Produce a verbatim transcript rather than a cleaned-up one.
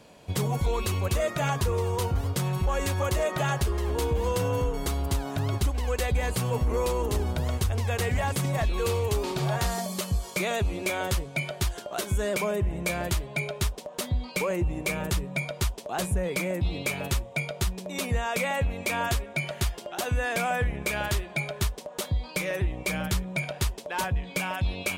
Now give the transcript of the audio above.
You phone for the gado, boy you for the gado. You move the get so bro, and gonna react at low. Yeah, be nadi, what's that boy be nadi? Boy be nadi, what's that yeah be nadi? Ina get be nadi, what's that boy be nadi? Yeah be nadi, nadi nadi.